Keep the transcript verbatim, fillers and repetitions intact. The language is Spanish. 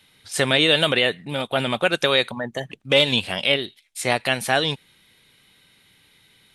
Se me ha ido el nombre, ya me- cuando me acuerdo te voy a comentar. Bellingham, él se ha cansado